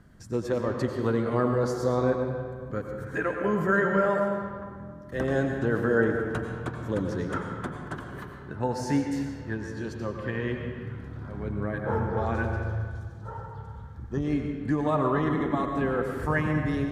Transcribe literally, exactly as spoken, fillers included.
This does have articulating armrests on it, but they don't move very well, and they're very flimsy. The whole seat is just okay. I wouldn't write home about it. They do a lot of raving about their frame being